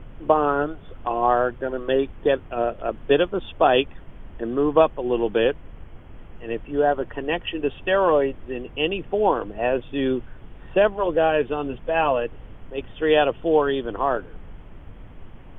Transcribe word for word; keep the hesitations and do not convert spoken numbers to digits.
bonds are going to make get a, a bit of a spike and move up a little bit. And if you have a connection to steroids in any form, as do several guys on this ballot, makes three out of four even harder.